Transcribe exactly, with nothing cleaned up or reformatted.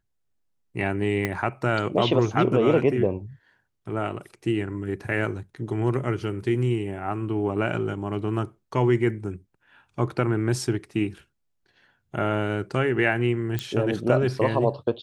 يعني حتى ماشي، قبره بس دي لحد قليلة دلوقتي. جدا. لا لا كتير، بيتهيألك الجمهور الأرجنتيني عنده ولاء لمارادونا قوي جدا، أكتر من ميسي بكتير. آه طيب يعني مش يعني لا هنختلف بصراحة ما يعني. اعتقدش.